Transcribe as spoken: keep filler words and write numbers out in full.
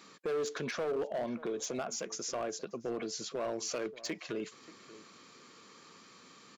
there is control on goods, and that's exercised at the borders as well. So particularly